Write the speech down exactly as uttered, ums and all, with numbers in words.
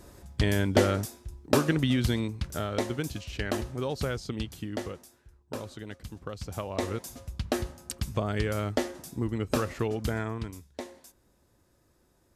And uh, we're going to be using uh, the vintage channel. It also has some E Q, but we're also going to compress the hell out of it by uh, moving the threshold down and